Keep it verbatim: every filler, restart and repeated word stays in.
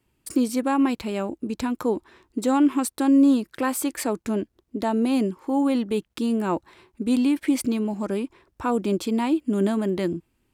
स्निजिबा मायथाइयाव बिथांखौ जन हस्टननि क्लासिक सावथुन द मेन हु उइल बी किंगआव बिली फिशनि महरै फाव दिन्थिनाय नुनो मोनदों।